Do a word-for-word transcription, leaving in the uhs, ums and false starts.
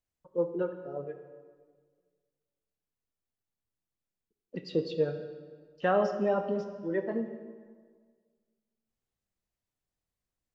Popular किताब है। अच्छा अच्छा। क्या उसमें आपने पूरे पढ़ी?